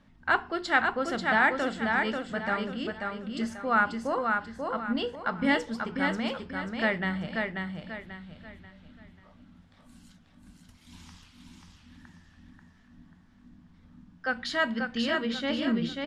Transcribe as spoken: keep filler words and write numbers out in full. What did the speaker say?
अब कुछ आपको शब्दार्थ और श्रुतिलेख बताऊंगी बताऊंगी जिसको आपको आपको अपनी अभ्यास पुस्तिका में करना है करना है करना है कक्षा द्वितीय विषय विषय